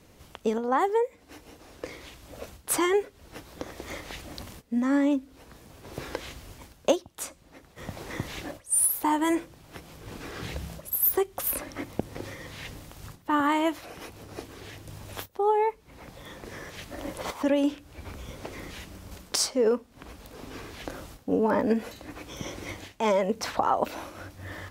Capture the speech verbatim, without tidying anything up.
eleven, ten, nine, eight, seven, six, five, four, three, two, one, and twelve.